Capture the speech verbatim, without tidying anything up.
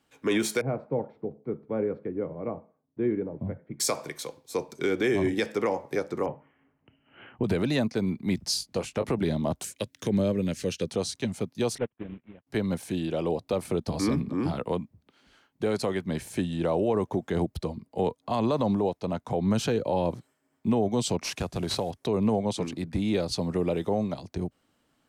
Men just det här startskottet, vad är det jag ska göra? Det är ju redan ja. fixat liksom. Så att, det är ju ja. jättebra, jättebra. Och det är väl egentligen mitt största problem att, att komma över den här första tröskeln. För att jag släppte en E P med fyra låtar för ett tag sedan mm, här. Och det har ju tagit mig fyra år att koka ihop dem. Och alla de låtarna kommer sig av någon sorts katalysator, någon sorts mm. idé som rullar igång alltihop.